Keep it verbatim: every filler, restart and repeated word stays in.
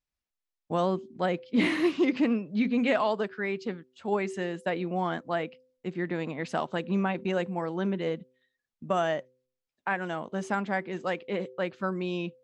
well, like you can, you can get all the creative choices that you want. Like if you're doing it yourself, like you might be like more limited, but I don't know. The soundtrack is like, it, like for me,